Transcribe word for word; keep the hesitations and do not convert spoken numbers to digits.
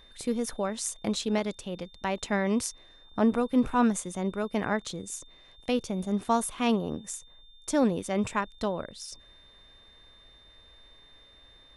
to his horse, and she meditated, by turns, on broken promises and broken arches, phaetons and false hangings, tilneys and trap doors.